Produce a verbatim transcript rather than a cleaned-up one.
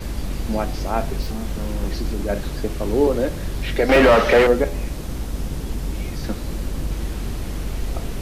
no WhatsApp, assim, com esses lugares que você falou, né? Acho que é melhor, porque aí organiza.